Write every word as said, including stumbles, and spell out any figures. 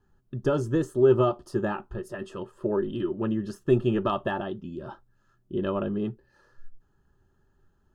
does this live up to that potential for you when you're just thinking about that idea? You know what I mean?